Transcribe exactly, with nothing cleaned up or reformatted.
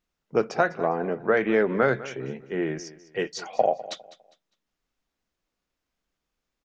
The tagline of Radio Mirchi is "It's hot".